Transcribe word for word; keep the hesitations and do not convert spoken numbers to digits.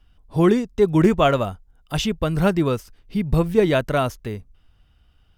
होळी ते गुढीपाडवा अशी पंधरा दिवस ही भव्य यात्रा असते.